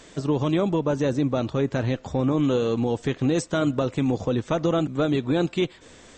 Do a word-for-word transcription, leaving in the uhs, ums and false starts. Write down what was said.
از روحانیان با بعضی از این بندهای طرح قانون موافق نیستند، بلکه مخالفت دارند و میگویند که